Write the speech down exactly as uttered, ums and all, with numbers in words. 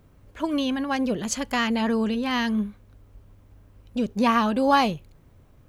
พรุ่งนี้มันวันหยุดราชการนะรู้หรือยังหยุดยาวด้วย